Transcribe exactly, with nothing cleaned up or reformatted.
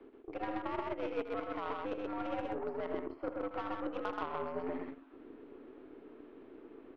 Gran parte dei deportati morì a Buse, sotto il campo di Mauthausen.